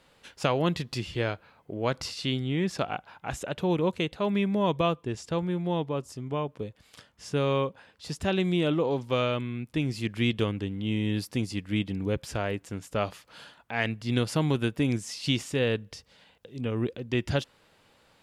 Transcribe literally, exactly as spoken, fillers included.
So I wanted to hear what she knew. So I, I, I told her, okay, tell me more about this. Tell me more about Zimbabwe. So she's telling me a lot of um, things you'd read on the news, things you'd read in websites and stuff. And, you know, some of the things she said, you know, they touched